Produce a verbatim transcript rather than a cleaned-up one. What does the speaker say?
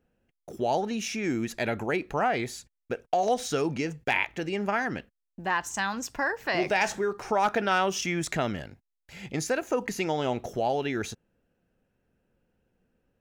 quality shoes at a great price, but also give back to the environment. That sounds perfect. Well, that's where Crocodile's shoes come in. Instead of focusing only on quality or